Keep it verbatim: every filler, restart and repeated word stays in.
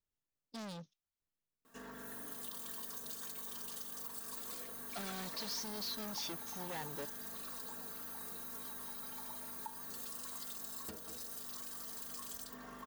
嗯，呃，就是顺其自然的。